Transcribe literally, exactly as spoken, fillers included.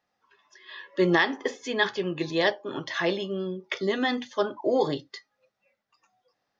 Benannt ist sie nach dem Gelehrten und Heiligen Kliment von Ohrid.